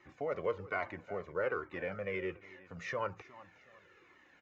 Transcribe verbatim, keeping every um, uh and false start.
before. There wasn't back and forth rhetoric. It emanated from Sean